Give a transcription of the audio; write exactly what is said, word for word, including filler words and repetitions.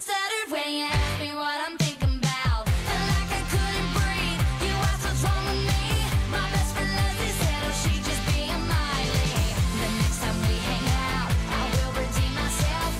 Stuttered when you asked me what I'm thinking about, and like I couldn't breathe, you asked what's wrong with me. My best friend Leslie said, oh, she just being Miley. The next time we hang out, I will redeem myself.